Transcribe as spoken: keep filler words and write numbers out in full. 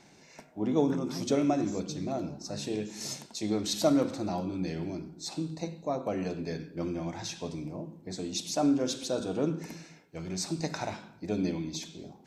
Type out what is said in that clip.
우리가 오늘은 두 절만 읽었지만 사실 지금 십삼 절부터 나오는 내용은 선택과 관련된 명령을 하시거든요. 그래서 이 십삼 절, 십사 절은 여기를 선택하라 이런 내용이시고요.